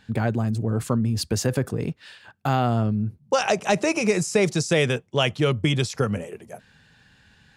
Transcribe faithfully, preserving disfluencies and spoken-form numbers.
guidelines were for me specifically. Um, well, I, I think it's safe to say that like you'll be discriminated against.